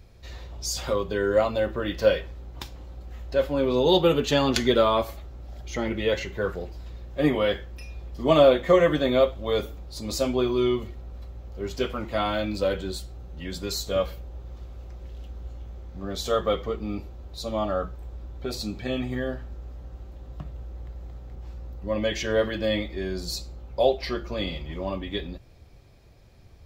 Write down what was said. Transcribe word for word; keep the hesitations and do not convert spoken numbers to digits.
So they're on there pretty tight. Definitely was a little bit of a challenge to get off. I was trying to be extra careful. Anyway, we want to coat everything up with some assembly lube. There's different kinds. I just use this stuff. We're going to start by putting some on our piston pin here. You want to make sure everything is ultra clean. You don't want to be getting